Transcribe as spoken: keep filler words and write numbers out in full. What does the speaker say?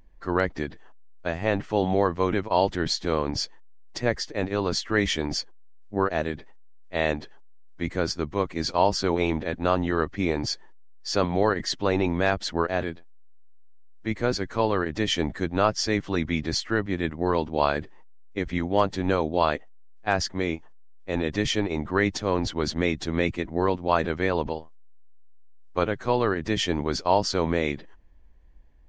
corrected, a handful more votive altar stones, text and illustrations, were added, and, because the book is also aimed at non-Europeans, some more explaining maps were added. Because a color edition could not safely be distributed worldwide, if you want to know why, ask me, an edition in gray tones was made to make it worldwide available. But a color edition was also made.